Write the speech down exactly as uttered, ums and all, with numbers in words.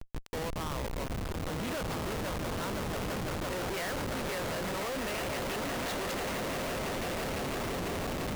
foredrag og, og lytter til det, når man har noget. Det er jo, fordi det har været noget med, at